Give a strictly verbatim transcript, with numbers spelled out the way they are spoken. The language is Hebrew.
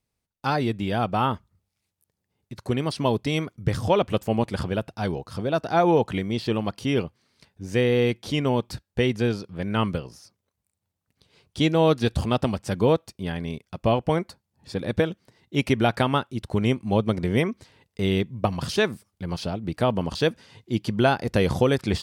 הידיעה הבאה. עדכונים משמעותיים בכל הפלטפורמות לחבילת iWork. חבילת iWork, למי שלא מכיר, זה Keynote, Pages ו-Numbers. Keynote זה תוכנת המצגות, יעני הפאורפוינט של אפל. היא קיבלה כמה עדכונים מאוד מגניבים. במחשב, למשל, בעיקר במחשב, היא קיבלה את היכולת